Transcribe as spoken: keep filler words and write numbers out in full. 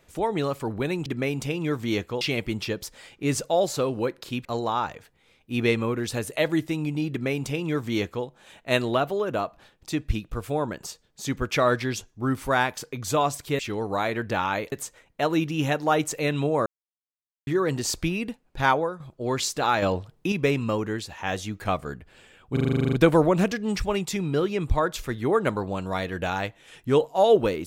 Formula for winning to maintain your vehicle championships is also what keeps alive. eBay Motors has everything you need to maintain your vehicle and level it up to peak performance. Superchargers, roof racks, exhaust kits, your ride or die, it's L E D headlights, and more. If you're into speed, power, or style, eBay Motors has you covered. With over one hundred twenty-two million parts for your number one ride or die, you'll always